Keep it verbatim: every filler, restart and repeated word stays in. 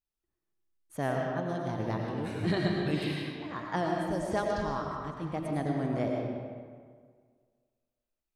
So, I love that about you. Thank you. Yeah, uh, so self-talk, I think that's another one that